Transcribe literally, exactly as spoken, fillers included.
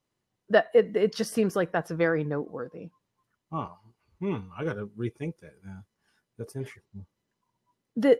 that it, it just seems like that's very noteworthy. Oh, hmm. I got to rethink that now. That's interesting. The